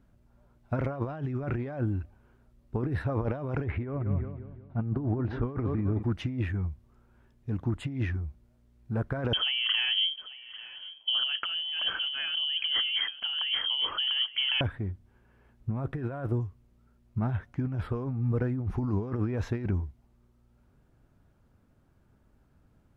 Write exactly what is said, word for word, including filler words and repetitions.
Arrabal y barrial, por esa brava región anduvo el sórdido cuchillo, el cuchillo, la cara. No ha quedado más que una sombra y un fulgor de acero.